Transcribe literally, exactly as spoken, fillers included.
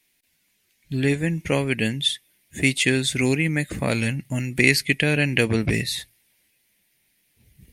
"Live in Providence" features Rory McFarlane on bass guitar and double bass.